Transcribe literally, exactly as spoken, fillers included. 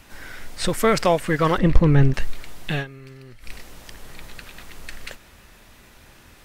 So first off, we're gonna implement um,